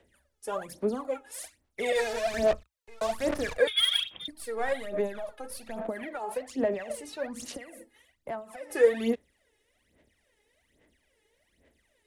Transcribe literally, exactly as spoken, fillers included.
c'est un exposant, quoi. Et, euh, et en fait, eux, tu vois, il y avait leur pote super poilu, bah en fait, il l'avait assis sur une chaise. Et en fait, euh, les